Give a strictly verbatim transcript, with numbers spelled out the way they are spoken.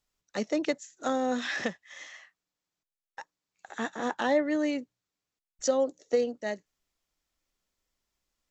I think it's, uh, I I I really don't think that